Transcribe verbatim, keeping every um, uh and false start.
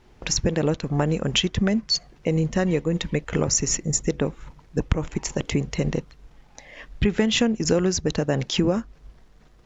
to spend a lot of money on treatment, and in turn you're going to make losses instead of the profits that you intended. Prevention is always better than cure.